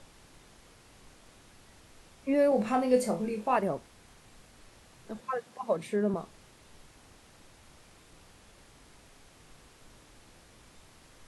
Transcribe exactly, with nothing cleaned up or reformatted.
因为我怕那个巧克力化掉，那化了就不好吃了嘛。